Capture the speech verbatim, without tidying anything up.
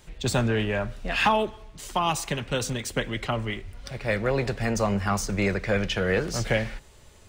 Just under a year. Yeah. How fast can a person expect recovery? Okay, it really depends on how severe the curvature is. Okay.